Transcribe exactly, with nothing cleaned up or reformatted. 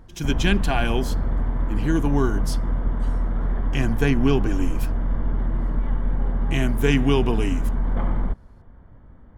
to the Gentiles and hear the words, and they will believe. And they will believe.